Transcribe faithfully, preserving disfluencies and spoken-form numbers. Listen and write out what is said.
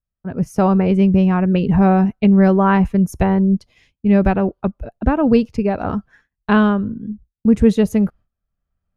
It was so amazing being able to meet her in real life and spend, you know, about a, a about a week together, um, which was just incredible.